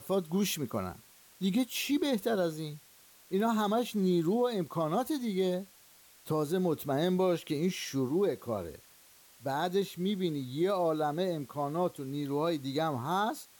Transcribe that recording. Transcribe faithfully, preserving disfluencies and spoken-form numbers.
حرفات گوش میکنن. دیگه چی بهتر از این؟ اینا همش نیرو و امکانات دیگه. تازه مطمئن باش که این شروع کاره، بعدش میبینی یه عالمه امکانات و نیروهای دیگه هم هست